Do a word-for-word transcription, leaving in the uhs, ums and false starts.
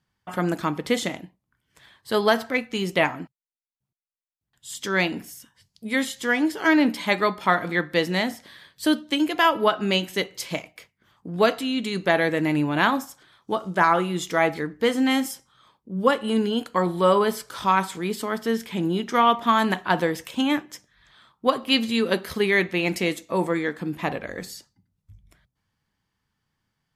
from the competition. So let's break these down. Strengths. Your strengths are an integral part of your business, so think about what makes it tick. What do you do better than anyone else? What values drive your business? What unique or lowest cost resources can you draw upon that others can't? What gives you a clear advantage over your competitors?